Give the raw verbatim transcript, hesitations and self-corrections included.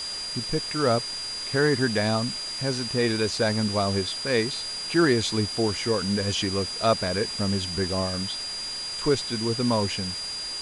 He picked her up, carried her down, hesitated a second while his face, curiously foreshortened as she looked up at it from his big arms, twisted with emotion.